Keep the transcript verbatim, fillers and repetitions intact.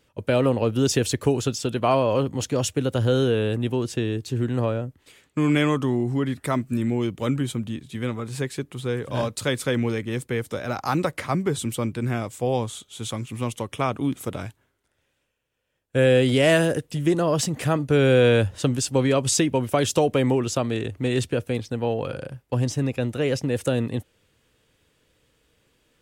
og Berglund røg videre til F C K, så, så det var jo også, måske også spillere, der havde øh, niveauet til, til hylden højere. Nu nævner du hurtigt kampen imod Brøndby, som de, de vinder, var det seks et, du sagde, ja. Og tre tre mod A G F bagefter. Er der andre kampe, som sådan den her forårssæson, som sådan står klart ud for dig? Øh, ja, de vinder også en kamp, øh, som, hvor vi er oppe at se, hvor vi faktisk står bag målet sammen med, med Esbjerg-fansene, hvor, øh, hvor Hans Henrik Andreasen efter en, en